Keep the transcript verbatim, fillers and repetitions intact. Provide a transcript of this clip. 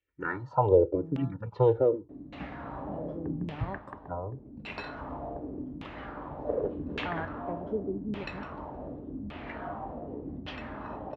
Đấy, xong rồi có thích đi ăn chơi không? Được. Đó. Ờ, tại vì khi đi du lịch á